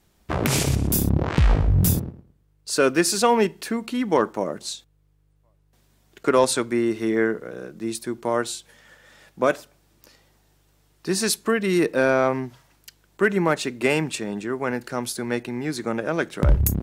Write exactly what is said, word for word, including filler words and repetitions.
So this is only two keyboard parts. It could also be here, uh, these two parts, but this is pretty um, pretty much a game changer when it comes to making music on the Electrite.